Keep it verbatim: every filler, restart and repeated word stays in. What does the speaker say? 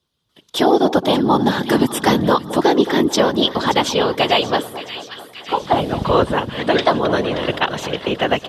郷土と天文の博物館の曽我館長にお話を伺います。今回の講座、どういったものになるか教えていただけ